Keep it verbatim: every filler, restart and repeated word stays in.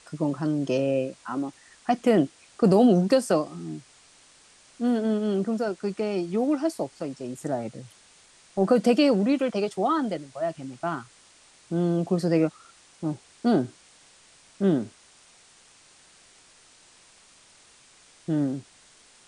그건 간 게 아마 하여튼 그 너무 웃겼어. 응, 응, 응. 그래서 그게 욕을 할 수 없어, 이제 이스라엘을. 어, 그 되게 우리를 되게 좋아한다는 거야, 걔네가. 음, 그래서 되게, 어, 응, 응, 응.